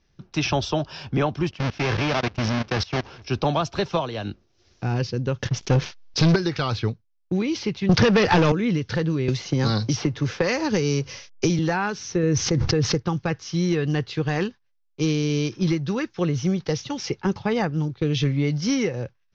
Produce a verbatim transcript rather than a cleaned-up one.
tes chansons, mais en plus tu me fais rire avec tes imitations. Je t'embrasse très fort, Liane. Ah, j'adore Christophe. C'est une belle déclaration. Oui, c'est une très belle... Alors lui, il est très doué aussi. Hein. Ouais. Il sait tout faire et, et il a ce, cette, cette empathie naturelle. Et il est doué pour les imitations, c'est incroyable. Donc je lui ai dit... Euh,